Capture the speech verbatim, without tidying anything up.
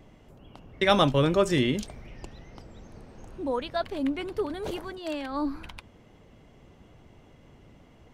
시간만 버는 거지. 머리가 뱅뱅 도는 기분이에요.